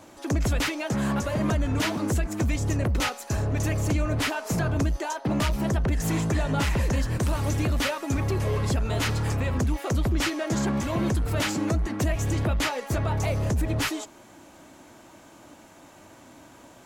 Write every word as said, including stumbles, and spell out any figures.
mit zwei Fingern, aber in meinen Ohren zeigt's Gewicht in den Parts. Mit Lektion und Cuts, da du mit der Atmung auf fetter P C-Spieler machst. Ich parodiere Werbung mit ironischer Message, während du versuchst mich in deine Schablone zu quetschen und den Text nicht verpeilst. Aber ey, für die Psych